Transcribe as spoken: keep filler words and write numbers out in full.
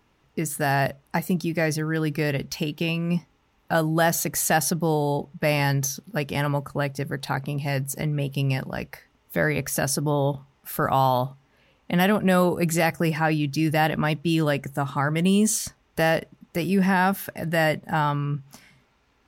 is that I think you guys are really good at taking a less accessible band like Animal Collective or Talking Heads and making it like very accessible for all. And I don't know exactly how you do that. It might be like the harmonies that that you have that um,